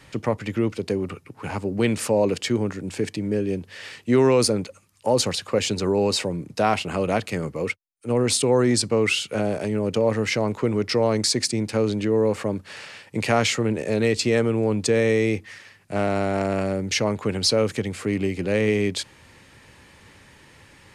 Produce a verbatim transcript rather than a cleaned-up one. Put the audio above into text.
the property group that they would have a windfall of two hundred fifty million euros, and all sorts of questions arose from that and how that came about. And other stories about, uh, you know, a daughter of Sean Quinn withdrawing sixteen thousand euro from, in cash from an, an A T M in one day. Um, Sean Quinn himself getting free legal aid.